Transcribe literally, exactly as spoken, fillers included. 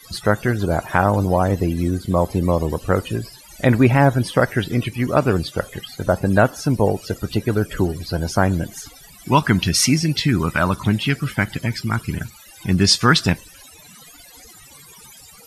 instructors about how and why they use multimodal approaches, and we have instructors interview other instructors about the nuts and bolts of particular tools and assignments. Welcome to Season two of Eloquentia Perfecta Ex Machina. In this first episode,